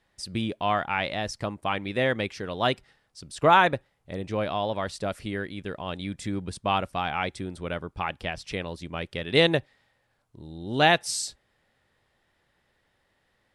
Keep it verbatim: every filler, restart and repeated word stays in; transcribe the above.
B R I S. Come find me there. Make sure to like, subscribe, and enjoy all of our stuff here, either on YouTube, Spotify, iTunes, whatever podcast channels you might get it in. Let's